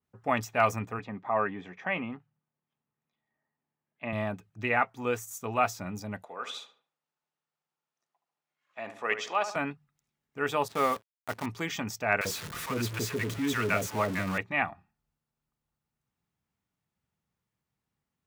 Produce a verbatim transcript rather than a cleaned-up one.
points two thousand thirteen Power User Training. And the app lists the lessons in a course. And for each lesson, there's also a completion status for the specific user that's logged in right now.